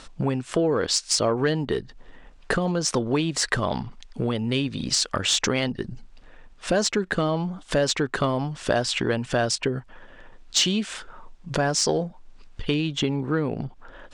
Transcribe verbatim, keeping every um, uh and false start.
when forests are rended. Come as the waves come when navies are stranded. Faster come, faster come, faster and faster. Chief, vassal, page, and groom,